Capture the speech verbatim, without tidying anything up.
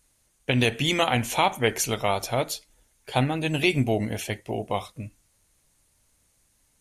Wenn der Beamer ein Farbwechselrad hat, kann man den Regenbogeneffekt beobachten.